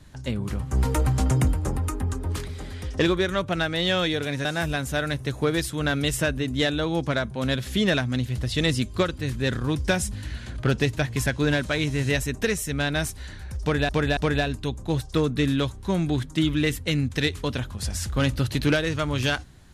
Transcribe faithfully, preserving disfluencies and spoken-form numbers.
euro. El gobierno panameño y organizaciones lanzaron este jueves una mesa de diálogo para poner fin a las manifestaciones y cortes de rutas, protestas que sacuden al país desde hace tres semanas por el, por el, por el alto costo de los combustibles, entre otras cosas. Con estos titulares vamos ya